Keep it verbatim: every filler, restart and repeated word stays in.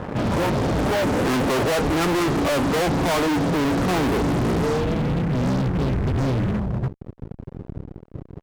For what members of both parties in Congress?